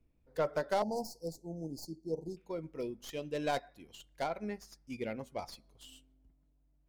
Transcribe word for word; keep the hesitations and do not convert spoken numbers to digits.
Catacamas es un municipio rico en producción de lácteos, carnes y granos básicos.